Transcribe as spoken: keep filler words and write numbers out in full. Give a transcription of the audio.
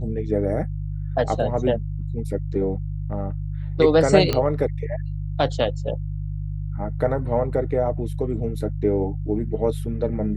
घूमने की जगह है। आप अच्छा वहां भी अच्छा। घूम सकते हो। हाँ, तो एक वैसे, कनक भवन करके है। अच्छा अच्छा। हाँ, कनक भवन करके आप उसको भी घूम सकते हो, वो भी बहुत सुंदर मंदिर